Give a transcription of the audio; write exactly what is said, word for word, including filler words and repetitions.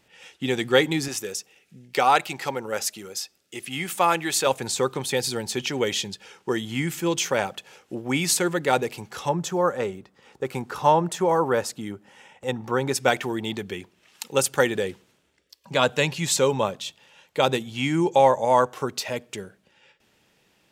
You know, the great news is this: God can come and rescue us. If you find yourself in circumstances or in situations where you feel trapped, we serve a God that can come to our aid, that can come to our rescue and bring us back to where we need to be. Let's pray today. God, thank you so much, God, that you are our protector.